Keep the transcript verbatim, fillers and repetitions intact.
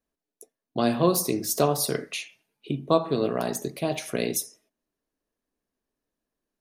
By hosting Star Search, he popularized the catchphrase